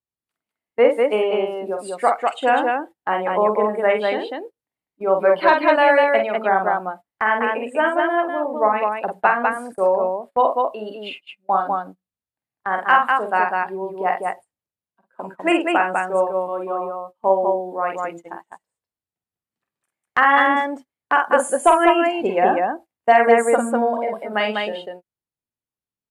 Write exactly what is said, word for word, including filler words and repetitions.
This is your structure and your organization, your vocabulary and your grammar. And the examiner will write a band score for each one. And after that, you will get a complete band score for your whole writing test. And at the side here, there is some more information.